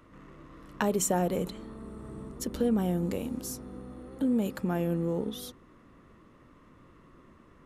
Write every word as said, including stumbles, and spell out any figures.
I decided to play my own games and make my own rules.